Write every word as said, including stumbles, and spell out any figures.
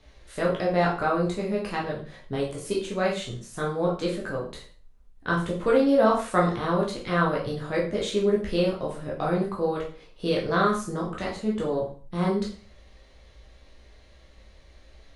felt about going to her cabin made the situation somewhat difficult. After putting it off from hour to hour in hope that she would appear of her own accord, he at last knocked at her door, and